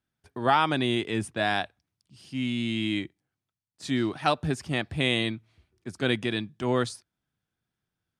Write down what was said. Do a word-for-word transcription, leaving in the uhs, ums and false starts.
Romney is that he, to help his campaign, is going to get endorsed